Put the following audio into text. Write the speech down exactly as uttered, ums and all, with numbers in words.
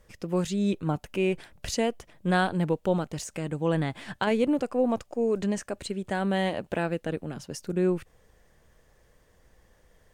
tvoří matky před, na nebo po mateřské dovolené. A jednu takovou matku dneska přivítáme právě tady u nás ve studiu.